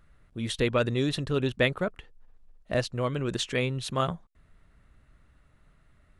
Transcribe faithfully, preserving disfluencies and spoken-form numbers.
Will you stay by the news until it is bankrupt? Asked Norman with a strange smile.